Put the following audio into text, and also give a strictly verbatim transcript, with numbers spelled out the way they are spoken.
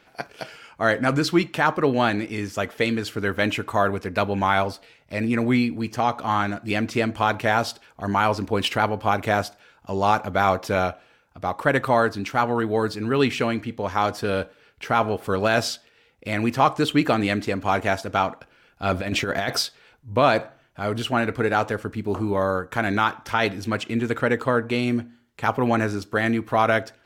All right. Now, this week, Capital One is like famous for their venture card with their double miles. And, you know, we we talk on the M T M podcast, our Miles and Points Travel podcast, a lot about uh, about credit cards and travel rewards and really showing people how to travel for less. And we talked this week on the M T M podcast about uh, Venture X, but I just wanted to put it out there for people who are kind of not tied as much into the credit card game. Capital One has this brand new product.